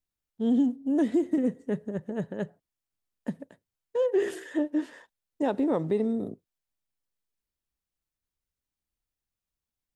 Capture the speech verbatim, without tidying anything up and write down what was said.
Ya bilmiyorum benim